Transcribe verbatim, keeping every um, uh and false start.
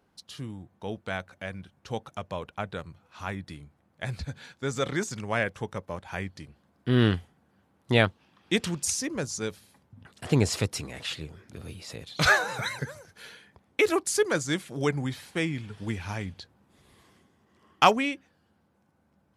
to go back and talk about Adam hiding. And there's a reason why I talk about hiding. Mm. Yeah. It would seem as if... I think it's fitting, actually, the way you said it. It would seem as if when we fail, we hide. Are we